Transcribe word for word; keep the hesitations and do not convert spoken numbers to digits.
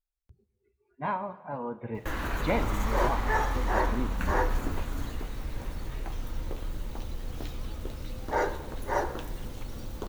Now I will drift gently along the breeze.